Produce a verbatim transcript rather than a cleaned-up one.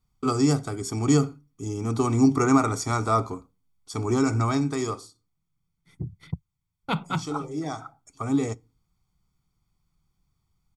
los días hasta que se murió y no tuvo ningún problema relacionado al tabaco. Se murió a los noventa y dos. Y yo lo veía, ponele,